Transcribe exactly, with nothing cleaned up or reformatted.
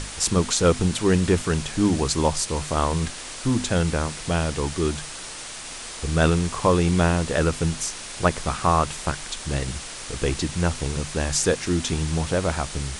The smoke serpents were indifferent who was lost or found, who turned out bad or good. The melancholy mad elephants, like the hard fact men, abated nothing of their set routine whatever happened.